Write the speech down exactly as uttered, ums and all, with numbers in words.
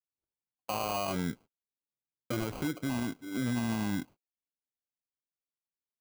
Um, and I think the, the